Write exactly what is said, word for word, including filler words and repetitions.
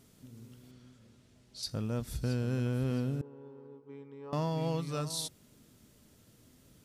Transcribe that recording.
سلف بنیاز است